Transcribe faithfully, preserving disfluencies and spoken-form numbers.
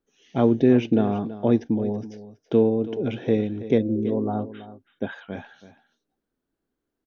Awdur na oedd modd dod yr hen geni olaf ddechrau.